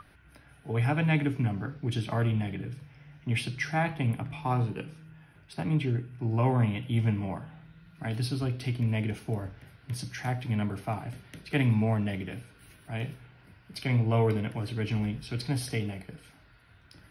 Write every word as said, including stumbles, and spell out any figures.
Well, we have a negative number, which is already negative, and you're subtracting a positive. So that means you're lowering it even more, right? This is like taking negative four and subtracting a number five. It's getting more negative, right? It's getting lower than it was originally, so it's going to stay negative.